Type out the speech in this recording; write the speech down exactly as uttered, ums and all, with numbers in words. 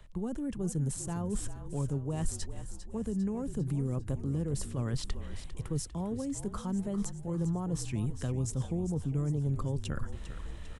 But whether it was in the south or the west or the north of Europe that letters flourished, it was always the convent or the monastery that was the home of learning and culture.